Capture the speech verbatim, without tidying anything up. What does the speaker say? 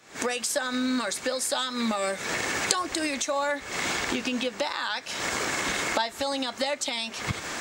break something or spill something or don't do your chore, you can give back by filling up their tank